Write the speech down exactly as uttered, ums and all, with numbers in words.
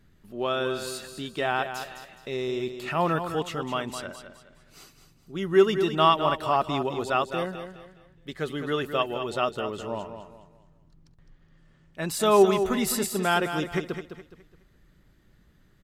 was begat a counterculture mindset. We really did not want to copy what was out there because we really thought what was out there was wrong. And so we pretty systematically picked a